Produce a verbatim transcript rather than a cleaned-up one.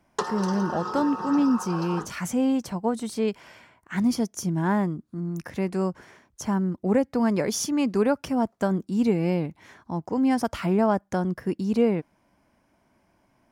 지금 어떤 꿈인지 자세히 적어주지 않으셨지만 음, 그래도 참 오랫동안 열심히 노력해왔던 일을 어, 꿈이어서 달려왔던 그 일을